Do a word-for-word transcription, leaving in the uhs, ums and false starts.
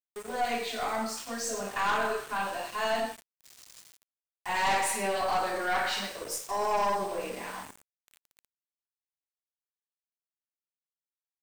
your legs, your arms, torso, and out of the crown of the head. Exhale, other direction. It goes all the way down.